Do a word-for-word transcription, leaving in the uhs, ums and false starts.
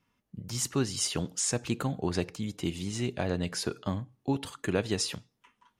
Dispositions s'appliquant aux activités visées à l'annexe un autres que l'aviation.